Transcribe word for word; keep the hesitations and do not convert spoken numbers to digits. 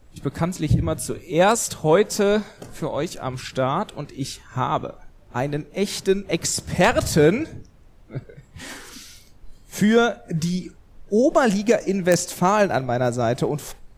Ich bekanntlich immer zuerst heute für euch am Start und ich habe einen echten Experten für die Oberliga in Westfalen an meiner Seite und